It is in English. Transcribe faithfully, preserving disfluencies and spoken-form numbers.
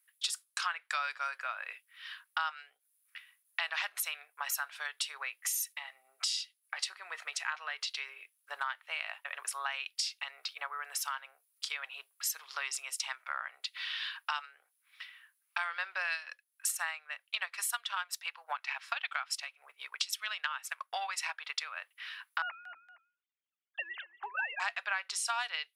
just kind of go, go, go. Um, and I hadn't seen my son for two weeks, and I took him with me to Adelaide to do the night there, and it was late, and, you know, we were in the signing queue, and he was sort of losing his temper, and um, I remember saying that, you know, because sometimes people want to have photographs taken with you, which is really nice. I'm always happy to do it. Um, I, but I decided